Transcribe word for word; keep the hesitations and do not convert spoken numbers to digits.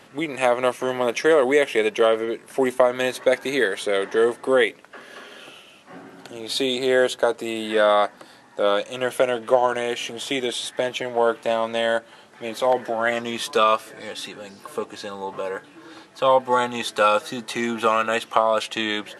We didn't have enough room on the trailer. We actually had to drive forty-five minutes back to here, so drove great. You can see here it's got the uh, the inner fender garnish. You can see the suspension work down there. I mean, it's all brand new stuff. Here, see if I can focus in a little better. It's all brand new stuff. See the tubes on it, nice polished tubes.